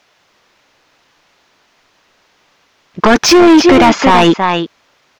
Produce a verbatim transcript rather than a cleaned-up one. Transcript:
ご注意ください。